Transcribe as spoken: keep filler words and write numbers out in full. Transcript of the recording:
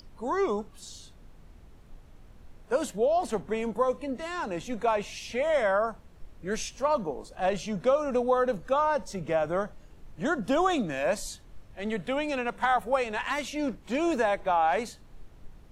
groups, those walls are being broken down as you guys share your struggles. As you go to the Word of God together, you're doing this, and you're doing it in a powerful way. And as you do that, guys,